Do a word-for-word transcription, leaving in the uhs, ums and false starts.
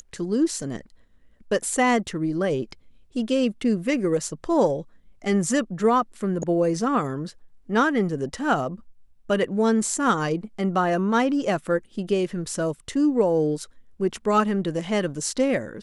to loosen it, but sad to relate, he gave too vigorous a pull, and Zip dropped from the boy's arms, not into the tub, but at one side, and by a mighty effort he gave himself two rolls, which brought him to the head of the stairs.